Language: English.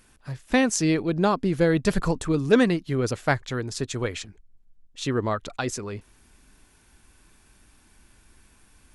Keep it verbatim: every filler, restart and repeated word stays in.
"I fancy it would not be very difficult to eliminate you as a factor in the situation," she remarked icily.